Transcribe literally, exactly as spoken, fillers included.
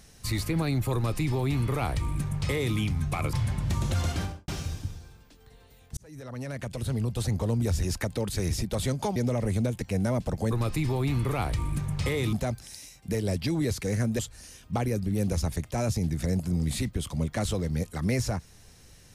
Sistema Informativo INRAI, el imparcial. seis de la mañana, catorce minutos en Colombia, seis catorce. Situación con viendo la región del Tequendama por cuenta. Informativo INRAI, el de las lluvias que dejan de varias viviendas afectadas en diferentes municipios, como el caso de La Mesa,